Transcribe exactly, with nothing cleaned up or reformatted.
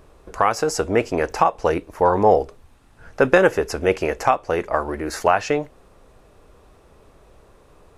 The process of making a top plate for a mold. The benefits of making a top plate are reduced flashing,